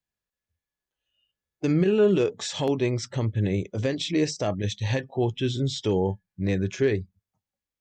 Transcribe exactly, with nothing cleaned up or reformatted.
The Miller-Lux Holdings Company eventually established a headquarters and store near the tree.